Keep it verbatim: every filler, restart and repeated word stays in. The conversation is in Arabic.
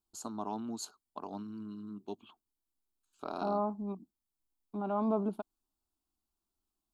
مثلا مروان موسى، مروان بابلو. ف اه م- مروان بابلو.